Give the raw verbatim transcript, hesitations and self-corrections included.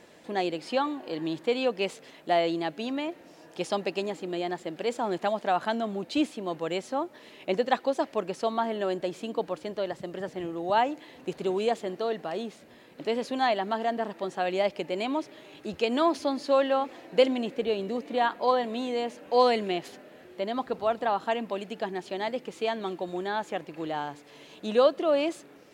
Una dirección, el ministerio, que es la de INAPYME, que son pequeñas y medianas empresas, donde estamos trabajando muchísimo por eso, entre otras cosas porque son más del noventa y cinco por ciento de las empresas en Uruguay, distribuidas en todo el país. Entonces es una de las más grandes responsabilidades que tenemos y que no son solo del Ministerio de Industria o del MIDES o del M E F. Tenemos que poder trabajar en políticas nacionales que sean mancomunadas y articuladas. Y lo otro es